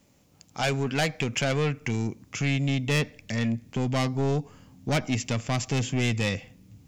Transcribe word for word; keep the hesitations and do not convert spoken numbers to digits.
I would like to travel to Trinidad and Tobago. What is the fastest way there?